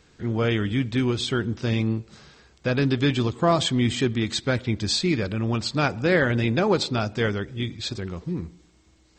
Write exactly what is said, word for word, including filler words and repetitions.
way or you do a certain thing, that individual across from you should be expecting to see that. And when it's not there and they know it's not there, you sit there and go, hmm,